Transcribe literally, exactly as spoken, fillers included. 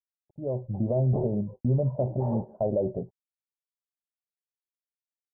Of divine pain, human suffering is highlighted.